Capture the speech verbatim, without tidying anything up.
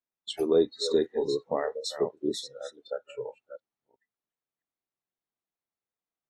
which relate to stakeholder requirements for producing architectural